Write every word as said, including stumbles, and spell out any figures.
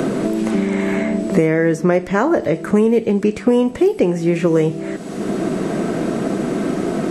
There's my palette. I clean it in between paintings usually.